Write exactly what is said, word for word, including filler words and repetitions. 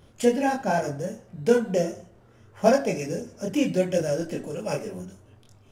ಚಂದ್ರಾಕಾರದ ದೊಡ್ಡ ಹೊರತೆಗೆದು ಅತಿ ದೊಡ್ಡದಾದ ತ್ರಿಕೋನವಾಗಿರುವುದು.